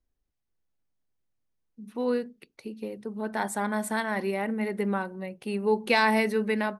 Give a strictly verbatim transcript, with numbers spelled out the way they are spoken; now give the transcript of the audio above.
वो ठीक है, तो बहुत आसान आसान आ रही है यार मेरे दिमाग में कि वो क्या है जो बिना